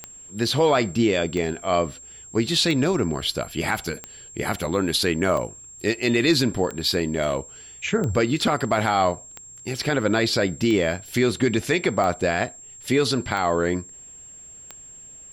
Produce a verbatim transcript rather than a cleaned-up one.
this whole idea again of, well, you just say no to more stuff. You have to, you have to learn to say no. And it is important to say no. Sure. But you talk about how it's kind of a nice idea. Feels good to think about that. Feels empowering.